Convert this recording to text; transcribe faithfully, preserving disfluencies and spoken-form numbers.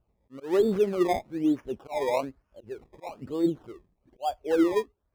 And the reason we like to use the colon is it's quite greasy, quite oily,